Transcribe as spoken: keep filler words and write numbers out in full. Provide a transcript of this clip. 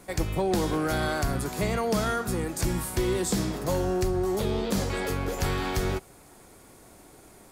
A pulverize a can of worms and two fishing poles.